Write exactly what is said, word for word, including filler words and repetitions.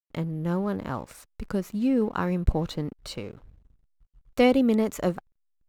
and no one else, because you are important too. thirty minutes of